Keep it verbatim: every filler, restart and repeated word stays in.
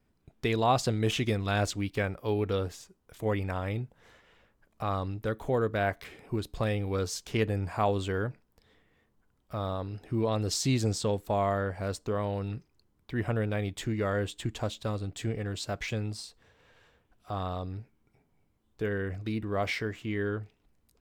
they lost to Michigan last weekend, oh to forty-nine. Um, their quarterback who was playing was Caden Hauser, um, who on the season so far has thrown three hundred ninety-two yards, two touchdowns, and two interceptions. Um, their lead rusher here